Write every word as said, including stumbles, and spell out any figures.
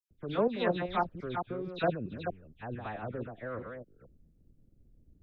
For no more than seven million, as by other errors.